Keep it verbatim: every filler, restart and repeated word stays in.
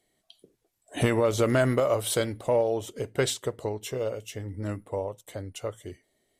He was a member of Saint Paul's Episcopal Church in Newport, Kentucky.